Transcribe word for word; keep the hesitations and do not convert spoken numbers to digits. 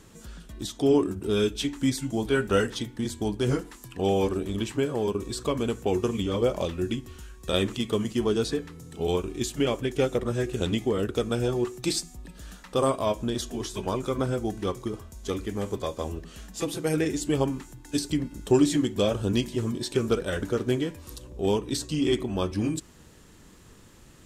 इसको चिक पीस भी बोलते हैं, ड्राइड चिक पीस बोलते हैं और इंग्लिश में। और इसका मैंने पाउडर लिया हुआ है ऑलरेडी टाइम की कमी की वजह से। और इसमें आपने क्या करना है कि हनी को ऐड करना है और किस तरह आपने इसको इस्तेमाल करना है वो भी आपको चल के मैं बताता हूँ। सबसे पहले इसमें हम इसकी थोड़ी सी मिकदार हनी की हम इसके अंदर ऐड कर देंगे और इसकी एक माजून